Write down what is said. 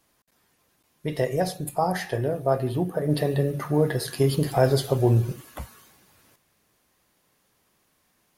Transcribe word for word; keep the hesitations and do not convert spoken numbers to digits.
Mit der ersten Pfarrstelle war die Superintendentur des Kirchenkreises verbunden.